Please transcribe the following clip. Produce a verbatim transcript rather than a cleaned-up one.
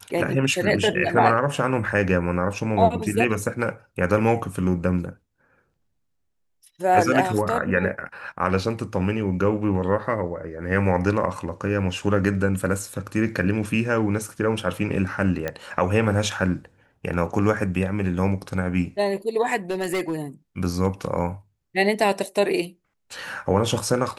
لا يعني هي مش مش مش هنقدر احنا ما نبقى. نعرفش عنهم حاجة، ما نعرفش هم اه موجودين ليه، بالظبط. بس احنا يعني ده الموقف اللي قدامنا. عايز اقول لك هو فهختار. يعني علشان تطمني وتجاوبي بالراحة، هو يعني هي معضلة أخلاقية مشهورة جدا، فلاسفة كتير اتكلموا فيها وناس كتير أوي مش عارفين ايه الحل يعني، أو هي ملهاش حل. يعني هو كل واحد بيعمل اللي هو مقتنع بيه. يعني كل واحد بمزاجه يعني. بالظبط اه. يعني انت هتختار ايه؟ هو أنا شخصيا